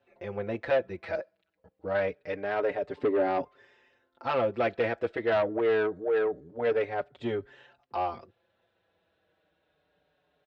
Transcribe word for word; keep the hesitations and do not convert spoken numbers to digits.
And when they cut, they cut, right? And now they have to figure out, I don't know, like they have to figure out where where where they have to do. Uh,